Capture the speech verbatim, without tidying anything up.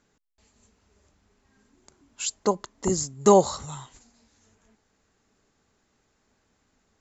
чтоб ты сдохла